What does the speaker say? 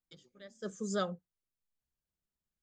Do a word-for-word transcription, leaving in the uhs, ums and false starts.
por essa fusão.